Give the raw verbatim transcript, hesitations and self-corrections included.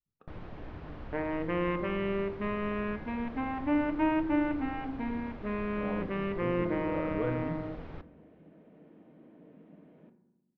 اه، بتختار الالوان دي.